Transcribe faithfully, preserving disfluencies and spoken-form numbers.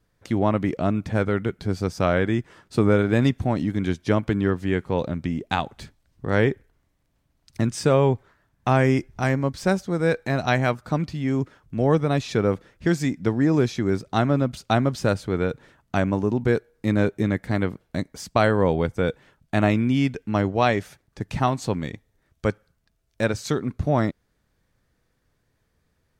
You want to be untethered to society so that at any point you can just jump in your vehicle and be out, right? And so I I am obsessed with it, and I have come to you more than I should have. Here's the the real issue is I'm an I'm obsessed with it. I'm a little bit in a in a kind of spiral with it, and I need my wife to counsel me. But at a certain point,